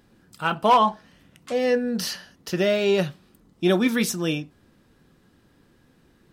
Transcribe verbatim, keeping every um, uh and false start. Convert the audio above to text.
I'm Paul. And today, you know, we've recently